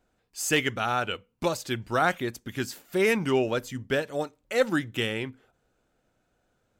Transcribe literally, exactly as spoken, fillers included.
Say goodbye to busted brackets because FanDuel lets you bet on every game